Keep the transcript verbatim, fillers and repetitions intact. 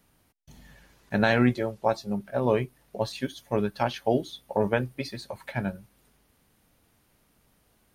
An iridium platinum alloy was used for the touch holes or vent pieces of cannon.